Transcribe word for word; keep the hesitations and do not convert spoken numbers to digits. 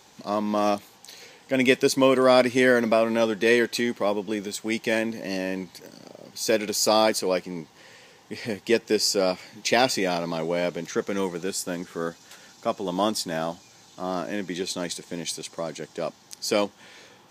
I'm uh, going to get this motor out of here in about another day or two, probably this weekend, and uh, set it aside so I can get this uh, chassis out of my way. I've been tripping over this thing for a couple of months now, uh, and it'd be just nice to finish this project up. So